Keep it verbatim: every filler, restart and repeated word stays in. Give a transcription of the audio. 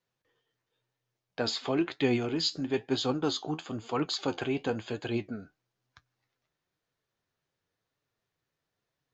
Das Volk der Juristen wird besonders gut von Volksvertretern vertreten.